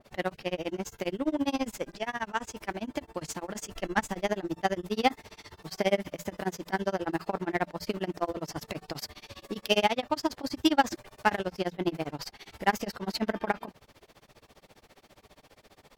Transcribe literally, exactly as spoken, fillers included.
Espero que en este lunes, ya básicamente, pues ahora sí que más allá de la mitad del día, usted esté transitando de la mejor manera posible en todos los aspectos y que haya cosas positivas para los días venideros. Gracias como siempre por acompañarnos.